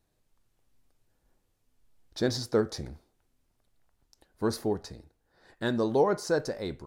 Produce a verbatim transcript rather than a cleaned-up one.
Genesis thirteen, verse fourteen. And the Lord said to Abram,